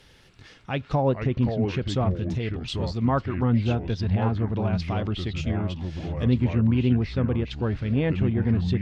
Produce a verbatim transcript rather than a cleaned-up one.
I call it taking some chips off the table. So as the market runs up, as it has over the last five or six years, I think as you're meeting with somebody at Square Financial, you're going to sit